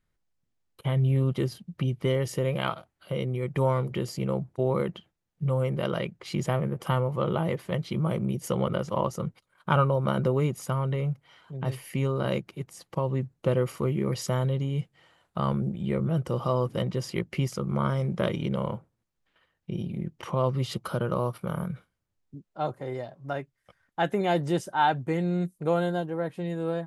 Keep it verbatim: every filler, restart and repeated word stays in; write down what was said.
can you just be there sitting out in your dorm, just, you know, bored, knowing that like she's having the time of her life and she might meet someone that's awesome. I don't know, man. The way it's sounding, I hmm feel like it's probably better for your sanity, um, your mental health, and just your peace of mind that, you know, you probably should cut it off, man. Okay, yeah. Like I think I just I've been going in that direction either way.